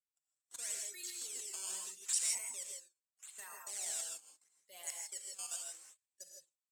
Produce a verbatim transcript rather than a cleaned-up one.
So I appreciate all the perspective about that that is on the